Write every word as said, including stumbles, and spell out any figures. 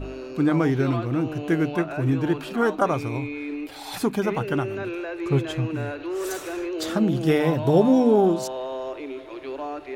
뭐냐 뭐 이러는 거는 그때그때 본인들의 필요에 따라서 계속해서 바뀌어 나갑니다. 그렇죠. 네. 참 이게 너무